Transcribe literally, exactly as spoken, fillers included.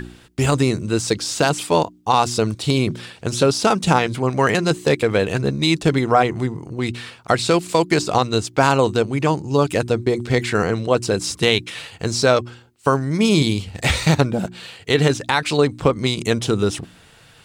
building the successful, awesome team. And so sometimes when we're in the thick of it and the need to be right, we we are so focused on this battle that we don't look at the big picture and what's at stake. And so for me, and uh, it has actually put me into this